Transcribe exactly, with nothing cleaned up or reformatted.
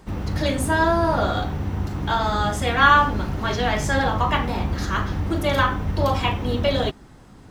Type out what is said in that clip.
คลีนเซอร์เซรั่มมอยเจอไรเซอร์แล้วก็กันแดดนะคะคุณเจรับตัวแพ็คนี้ไปเลย